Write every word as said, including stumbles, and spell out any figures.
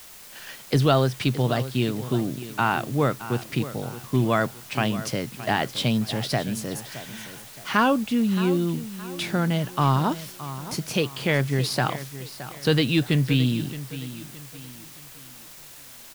as well as people well like as you people who like you, uh, work uh, with people work who are trying who are to trying uh, change their sentences. How do you turn it off to take care of yourself so that you can be